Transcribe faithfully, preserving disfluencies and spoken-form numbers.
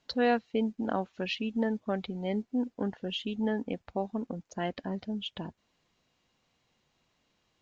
Abenteuer finden auf verschiedenen Kontinenten und verschiedenen Epochen und Zeitaltern statt.